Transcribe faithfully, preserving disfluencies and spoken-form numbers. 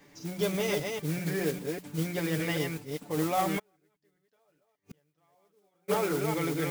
சிங்கமே, இன்று நீங்கள் என்னை கொல்லாமல் உங்களுக்கு